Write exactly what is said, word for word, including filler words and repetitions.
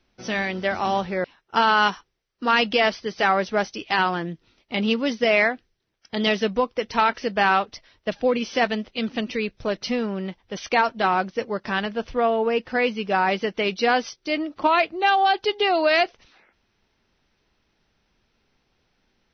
And they're all here. Uh, my guest this hour is Rusty Allen, and he was there. And there's a book that talks about the forty-seventh Infantry Platoon, the scout dogs that were kind of the throwaway crazy guys that they just didn't quite know what to do with.